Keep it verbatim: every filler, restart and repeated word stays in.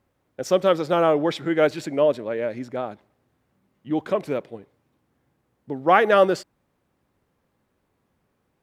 And sometimes it's not out of worship who guys just acknowledge him, like, yeah, he's God. You'll come to that point. But right now in this